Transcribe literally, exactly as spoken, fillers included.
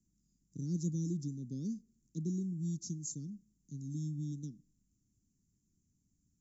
Rajabali Jumaboy, Adeline Wee Chin Swan, and Lee Wee Nam.